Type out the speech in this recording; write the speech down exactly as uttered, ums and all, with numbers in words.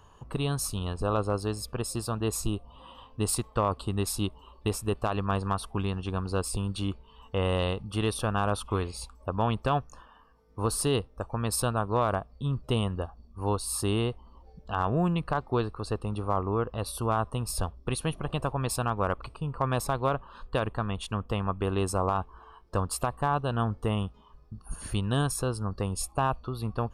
criancinhas, elas às vezes precisam desse, desse toque, desse, desse detalhe mais masculino, digamos assim, de é, direcionar as coisas, tá bom? Então, você está começando agora, entenda, você, a única coisa que você tem de valor é sua atenção, principalmente para quem está começando agora, porque quem começa agora, teoricamente, não tem uma beleza lá tão destacada, não tem finanças, não tem status, então